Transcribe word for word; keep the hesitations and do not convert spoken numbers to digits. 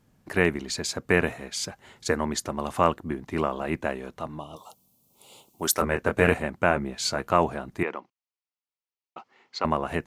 kreivillisessä perheessä sen omistamalla Falkbyn tilalla Itä-Götanmaalla. Muistamme, että perheen päämies sai kauhean tiedon samalla hetkellä